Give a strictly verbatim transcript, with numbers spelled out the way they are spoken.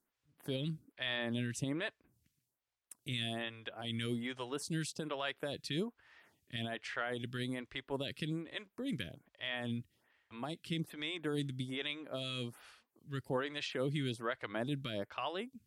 film and entertainment. And I know you, the listeners, tend to like that too. And I try to bring in people that can and bring that. And Mike came to me during the beginning of recording this show. He was recommended by a colleague.